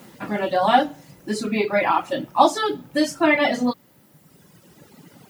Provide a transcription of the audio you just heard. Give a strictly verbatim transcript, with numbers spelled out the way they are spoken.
grenadilla, this would be a great option. Also, this clarinet is a little